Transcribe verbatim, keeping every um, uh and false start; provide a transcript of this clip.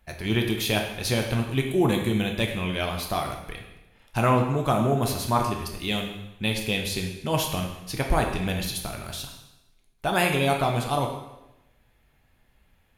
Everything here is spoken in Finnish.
yrityksiä ja sijoittanut yli kuusikymmentä teknologia-alan startupiin. Hän on ollut mukana muun muassa Smartly piste ion, Next Gamesin, Noston sekä Brightin menestystarinoissa. Tämä henkilö jakaa myös arvo...